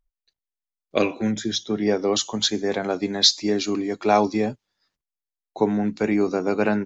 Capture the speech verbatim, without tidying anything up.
Alguns historiadors consideren la dinastia Júlia-Clàudia com un període de grandesa.